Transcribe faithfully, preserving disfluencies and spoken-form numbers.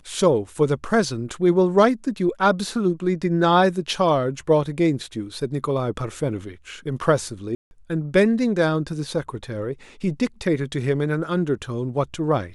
So, for the present, we will write that you absolutely deny the charge brought against you, said Nikolai Parfenovitch, impressively, and bending down to the secretary, he dictated to him in an undertone what to write.